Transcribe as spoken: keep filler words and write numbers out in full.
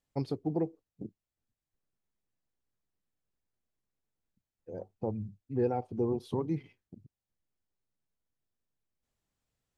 خمسة كوبرا. طب بيلعب في الدوري السعودي؟